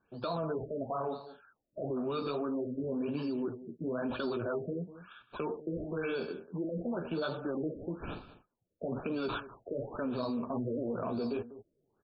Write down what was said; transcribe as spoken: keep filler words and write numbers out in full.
don't understand how the world that we're living, maybe you would your answer would help me. So the, you mentioned that you have the continuous questions on, on the on the